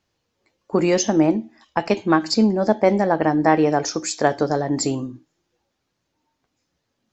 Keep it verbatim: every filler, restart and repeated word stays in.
Curiosament, aquest màxim no depèn de la grandària del substrat o de l'enzim.